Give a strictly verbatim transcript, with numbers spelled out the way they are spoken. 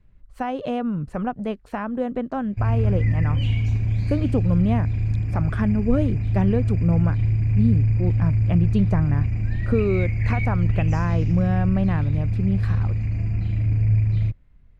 ไซส์ M สำหรับเด็กสามเดือนเป็นต้นไปอะไรอย่างเงี้ยเนาะซึ่งไอจุกนมเนี่ยสำคัญนะเว้ยการเลือกจุกนมอ่ะนี่กูอ่ะอันนี้จริงจังนะคือถ้าจำกันได้เมื่อไม่นานมานี้ที่มีข่าว